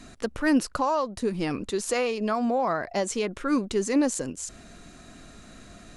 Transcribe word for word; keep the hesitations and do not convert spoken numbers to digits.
The prince called to him to say no more, as he had proved his innocence.